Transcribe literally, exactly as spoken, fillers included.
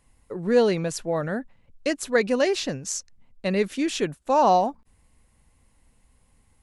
Really, Miss Warner, it's regulations. And if you should fall,